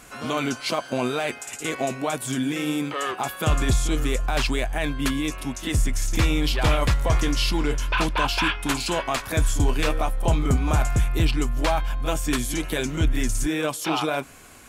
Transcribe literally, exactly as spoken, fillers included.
Dans le trap on light et on boit du lean. À faire des C V, à jouer à N B A two K sixteen. J'suis un fucking shooter, pourtant j'suis toujours en train de sourire. Ta femme me mate et je le vois dans ses yeux qu'elle me désire. So j'la